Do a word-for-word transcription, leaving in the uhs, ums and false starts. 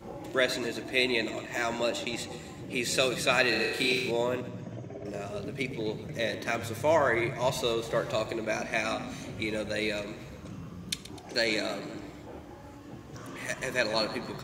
expressing his opinion on how much he's he's so excited that Key won. And, uh, the people at Time Safari also start talking about how, you know, they um, they um, have had a lot of people